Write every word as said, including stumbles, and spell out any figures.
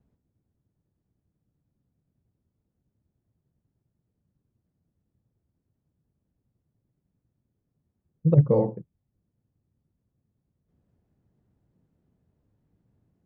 D'accord, OK.